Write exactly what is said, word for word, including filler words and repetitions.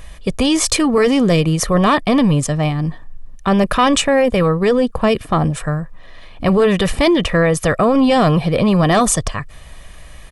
Yet these two worthy ladies were not enemies of Anne. On the contrary, they were really quite fond of her, and would have defended her as their own young had anyone else attacked.